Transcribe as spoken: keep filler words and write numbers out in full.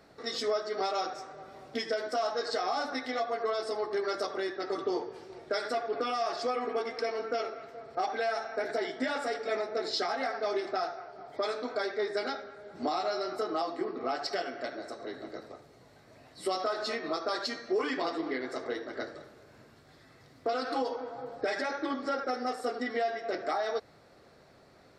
शिवाजी महाराज की ज्यांचा आदर्श आज देखील आपण डोळ्यासमोर ठेवण्याचा प्रयत्न करतो, त्यांचा पुतळा अश्वारूढ बघितल्यानंतर, आपल्या त्यांचा इतिहास ऐकल्यानंतर शहारे अंगावर येतात, परंतु काही काही जण महाराजांचं नाव घेऊन राजकारण करण्याचा प्रयत्न करतात, स्वतःची मताची पोळी भाजून घेण्याचा प्रयत्न करतात. परंतु त्याच्यातून जर त्यांना संधी मिळाली तर काय